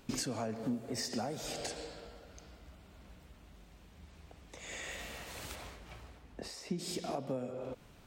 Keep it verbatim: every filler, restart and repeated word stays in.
zu halten ist leicht. Sich aber